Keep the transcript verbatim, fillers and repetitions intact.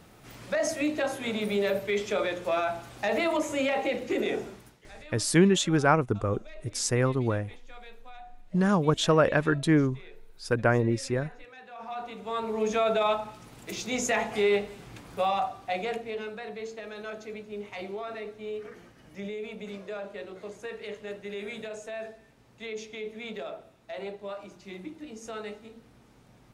As soon as she was out of the boat, it sailed away. "Now what shall I ever do?" said Dionysia.